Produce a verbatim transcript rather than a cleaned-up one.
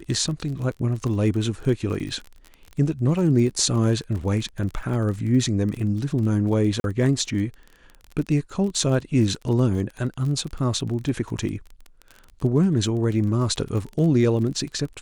is something like one of the labours of Hercules, in that not only its size and weight and power of using them in little-known ways are against you, but the occult side is, alone, an unsurpassable difficulty. The worm is already master of all the elements except